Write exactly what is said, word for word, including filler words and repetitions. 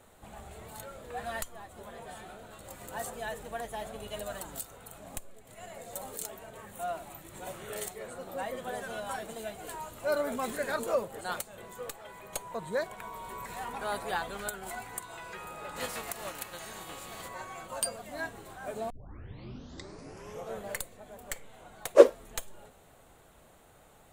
आज की आज की बड़े साइज के निकले बड़े से हां लाइट बड़े से अगले गाइस ए रवि मत कर दो ना तो जे तो आज आगे में ये सब को